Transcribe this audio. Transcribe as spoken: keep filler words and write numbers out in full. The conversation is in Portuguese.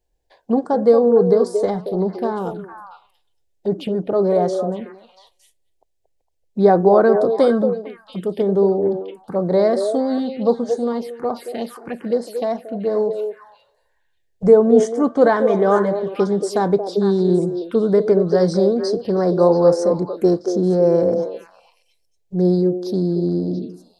Nunca deu, deu certo, nunca eu tive progresso, né? E agora eu tô tendo, eu tô tendo progresso e vou continuar esse processo para que dê certo, deu, de eu me estruturar melhor, né? Porque a gente sabe que tudo depende da gente, que não é igual ao C L T, que é meio que